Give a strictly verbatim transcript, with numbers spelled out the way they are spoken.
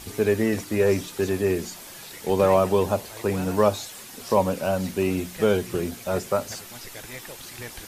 that it is the age that it is, although I will have to clean the rust from it and the verdigris, as that's